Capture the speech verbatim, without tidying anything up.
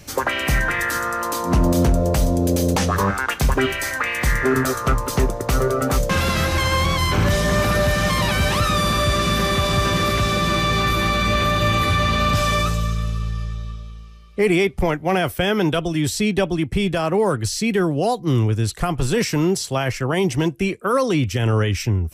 eighty-eight point one F M and W C W P dot org. Cedar Walton with his composition slash arrangement, The Early Generation.